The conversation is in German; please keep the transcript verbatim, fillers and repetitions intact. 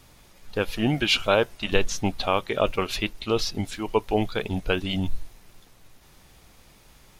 Der Film beschreibt die letzten Tage Adolf Hitlers im Führerbunker in Berlin.